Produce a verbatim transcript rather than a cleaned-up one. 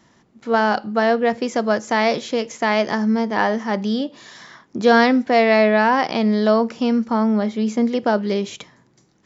Bi- biographies about Syed Sheikh Syed Ahmad Al Hadi, Joan Pereira, and Low Kim Pong was recently published.